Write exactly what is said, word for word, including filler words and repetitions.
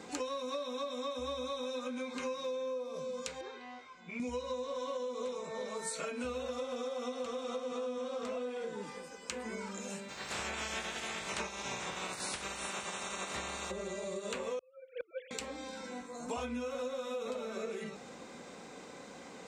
Bana